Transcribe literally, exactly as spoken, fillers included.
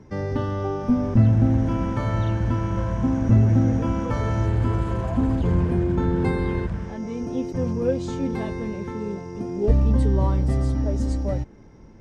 And then if the worst should happen, if we walk into lines, this place is quite